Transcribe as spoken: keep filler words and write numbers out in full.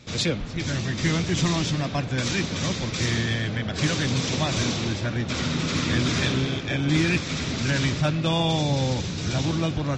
Sí, pero efectivamente solo es una parte del rito, ¿no? Porque me imagino que hay mucho más dentro de ese rito. El, el, el ir realizando la burla por las